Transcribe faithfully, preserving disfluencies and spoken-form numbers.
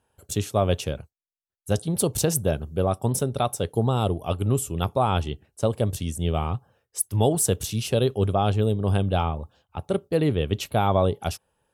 přišla večer. Zatímco přes den byla koncentrace komárů a gnusu na pláži celkem příznivá, s tmou se příšery odvážily mnohem dál a trpělivě vyčkávali, až